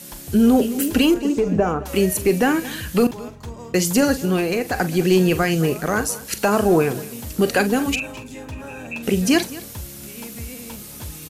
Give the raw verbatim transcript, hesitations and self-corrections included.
Ну, в принципе, да, в принципе, да, вы можете это сделать, но это объявление войны. Раз. Второе. Вот когда мужчина придерживается,